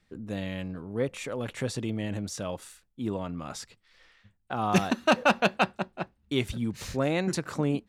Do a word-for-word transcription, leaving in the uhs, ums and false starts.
than rich electricity man himself, Elon Musk. Uh, if you plan to clean,